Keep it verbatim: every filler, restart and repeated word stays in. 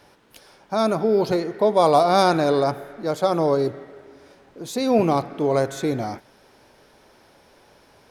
Hän huusi kovalla äänellä ja sanoi, siunattu olet sinä,